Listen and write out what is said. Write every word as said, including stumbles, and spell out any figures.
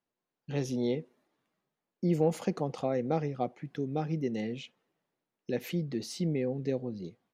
Résigné, Yvon fréquentera et mariera plutôt Marie des Neiges, la fille de Siméon Desrosiers.